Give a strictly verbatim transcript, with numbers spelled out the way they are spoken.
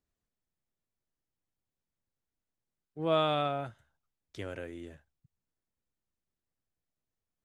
¡Guau! ¡Qué maravilla!